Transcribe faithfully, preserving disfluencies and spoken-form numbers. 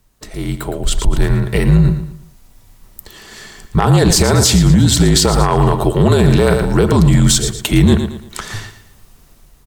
Hagekors på den anden. Mange alternative nyhedslæsere har under coronaen lært Rebel News at kende.